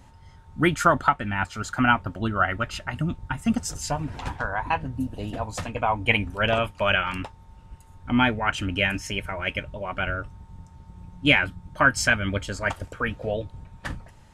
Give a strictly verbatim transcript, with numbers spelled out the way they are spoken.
Retro Puppet Masters coming out the Blu-ray, which I don't, I think it's somewhere. I had the D V D I was thinking about getting rid of, but, um, I might watch them again, see if I like it a lot better. Yeah, part seven, which is like the prequel.